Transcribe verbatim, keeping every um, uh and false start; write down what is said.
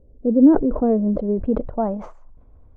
They did not require him to repeat it twice.